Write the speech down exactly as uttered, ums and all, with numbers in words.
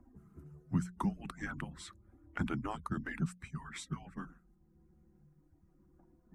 with gold handles and a knocker made of pure silver.